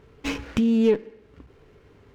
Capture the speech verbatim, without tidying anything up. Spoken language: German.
Die